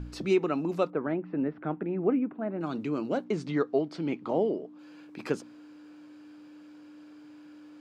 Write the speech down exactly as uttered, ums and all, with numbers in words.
to be able to move up the ranks in this company? What are you planning on doing? What is your ultimate goal? Because